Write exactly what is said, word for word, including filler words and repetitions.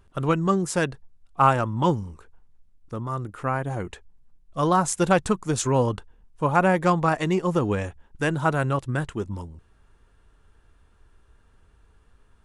and when Mung said, "I am Mung," the man cried out, "Alas that I took this road, for had I gone by any other way, then had I not met with Mung."